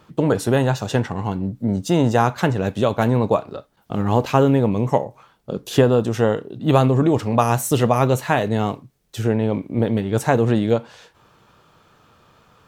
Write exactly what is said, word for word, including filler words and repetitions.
东北随便一家小县城哈，你你进一家看起来比较干净的馆子，呃，然后它的那个门口，呃，贴的就是一般都是六乘八，四十八个菜那样，就是那个每每一个菜都是一个。